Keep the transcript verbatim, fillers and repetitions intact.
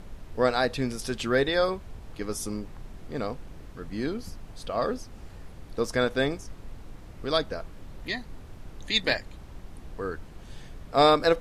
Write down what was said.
We're on iTunes and Stitcher Radio. Give us some, you know, reviews, stars, those kind of things. We like that. Yeah. Feedback. Word. Um, and of